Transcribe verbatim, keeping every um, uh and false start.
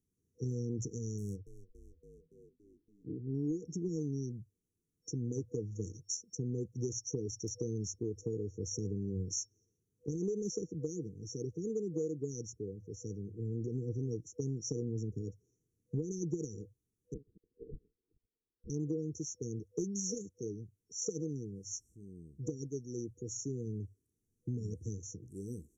And uh, what do I need to make of that, to make this choice to stay in school total for seven years? And I made myself a bargain. I said, if I'm going to go to grad school for seven, and if I'm going to spend seven years in college, when I get out, I'm going to spend exactly seven years hmm. doggedly pursuing my passion. Yeah.